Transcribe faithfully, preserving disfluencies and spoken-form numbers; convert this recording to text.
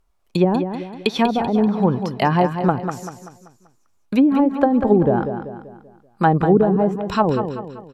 Ja, ich habe einen Hund, er heißt Max. Wie heißt dein Bruder? Mein Bruder heißt Paul.